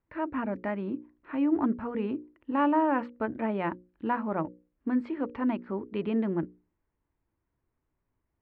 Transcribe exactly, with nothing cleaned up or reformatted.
सा भारतारि हायुं अनफावरि लाला राजपत रायआ लाहौराव मोनसे होबथानायखौ दैदेनदोंमोन।